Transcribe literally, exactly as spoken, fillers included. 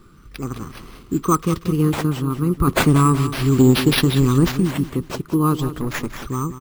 É verdade. E qualquer criança ou jovem pode ser alvo de violência, seja ela física, psicológica ou sexual,